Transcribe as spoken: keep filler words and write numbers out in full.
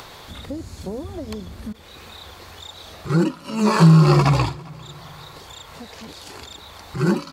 Good boy. Okay.